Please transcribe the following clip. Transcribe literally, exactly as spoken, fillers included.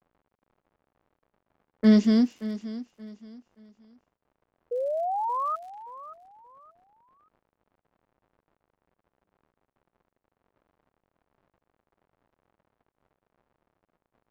Mmh mh. Mmh mh. Mmh mh. Mmh mh.